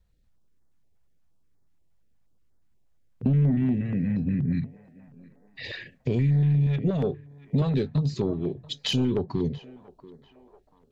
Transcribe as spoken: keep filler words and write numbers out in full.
うんうんうんうんうんうん。ええ、もう、なんで、なんでそう、中国